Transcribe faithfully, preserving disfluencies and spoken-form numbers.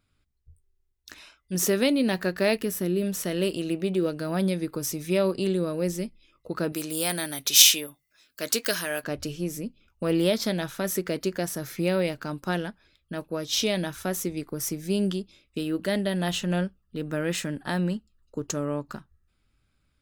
Museveni na kaka yake Salim Saleh ilibidi wagawanye vikosi vyao ili waweze kukabiliana na tishio. Katika harakati hizi, waliacha nafasi katika safu yao ya Kampala na kuachia nafasi vikosi vingi vya Uganda National Liberation Army kutoroka.